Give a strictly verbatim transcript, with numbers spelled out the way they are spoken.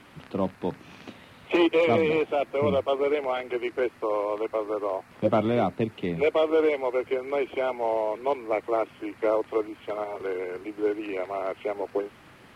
purtroppo. Sì, eh, esatto, ora parleremo anche di questo, le parlerò. Ne parlerà perché? Ne parleremo perché noi siamo non la classica o tradizionale libreria, ma siamo poi